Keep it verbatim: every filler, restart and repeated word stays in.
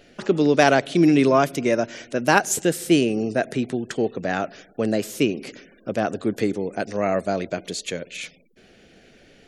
remarkable about our community life together, that that's the thing that people talk about when they think about the good people at Narara Valley Baptist Church.